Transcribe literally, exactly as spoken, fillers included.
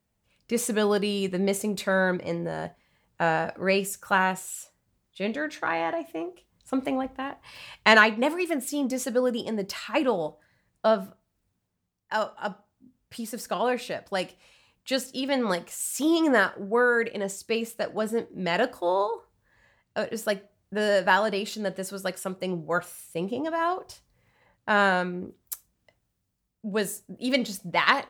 disability, the missing term in the uh, race, class, gender triad, I think. Something like that. And I'd never even seen disability in the title of a, a piece of scholarship. Like, just even like seeing that word in a space that wasn't medical, it was like the validation that this was like something worth thinking about. Um, was even just that